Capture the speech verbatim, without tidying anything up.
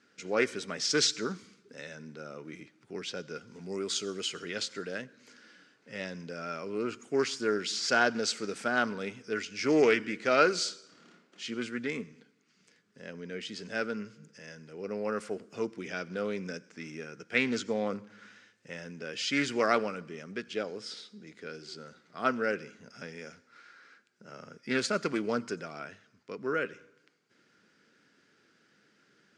His wife is my sister, and uh, we, of course, had the memorial service for her yesterday. And, uh, of course, there's sadness for the family. There's joy because she was redeemed. And we know she's in heaven, and what a wonderful hope we have knowing that the uh, the pain is gone, and uh, she's where I want to be. I'm a bit jealous because uh, I'm ready. I, uh, uh, you know, it's not that we want to die, but we're ready.